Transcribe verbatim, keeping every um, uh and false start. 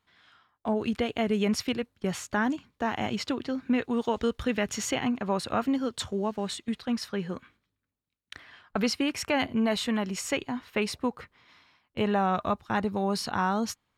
Og i dag er det Jens Philip Jastani, der er i studiet med udråbet privatisering af vores offentlighed truer vores ytringsfrihed. Og hvis vi ikke skal nationalisere Facebook eller oprette vores eget